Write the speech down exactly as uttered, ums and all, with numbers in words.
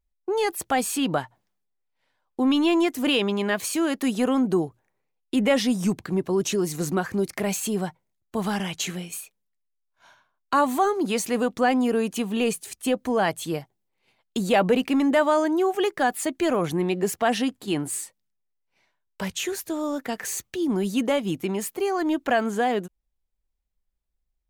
Нет, спасибо. У меня нет времени на всю эту ерунду. И даже юбками получилось взмахнуть красиво, поворачиваясь. А вам, если вы планируете влезть в те платья, я бы рекомендовала не увлекаться пирожными госпожи Кинс. Почувствовала, как спину ядовитыми стрелами пронзают.